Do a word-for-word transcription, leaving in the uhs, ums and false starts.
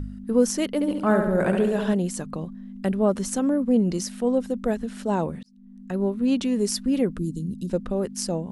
We will sit in the arbor under the honeysuckle, and while the summer wind is full of the breath of flowers, I will read you the sweeter breathing of a poet's soul.